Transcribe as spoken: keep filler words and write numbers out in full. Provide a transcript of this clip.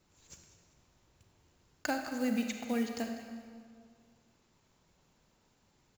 как выбить кольта